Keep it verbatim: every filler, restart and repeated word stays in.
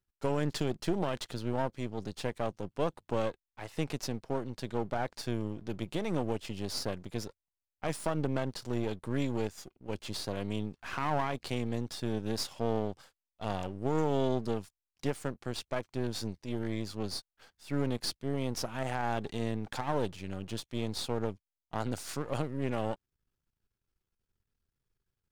go into it too much because we want people to check out the book, but I think it's important to go back to the beginning of what you just said, because I fundamentally agree with what you said. I mean, how I came into this whole uh, world of different perspectives and theories was through an experience I had in college, you know, just being sort of on the, fr- you know,